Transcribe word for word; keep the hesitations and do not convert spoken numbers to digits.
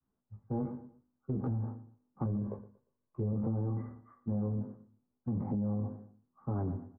Er rhywbeth oedd dioddef mewn anghenion rhai.